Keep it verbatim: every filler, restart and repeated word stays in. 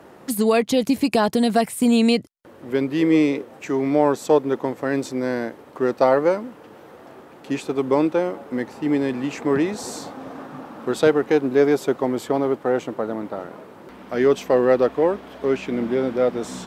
Gëzuar certifikatën e vaksinimit. Vendimi që u morë sot në konferencën e kryetarëve kishte të bënte me kthimin e ligjshmërisë për sa i përket mbledhjes së komisioneve të përhershme parlamentare. Ajo çfarë u ra dakord është që në mbledhjen e datës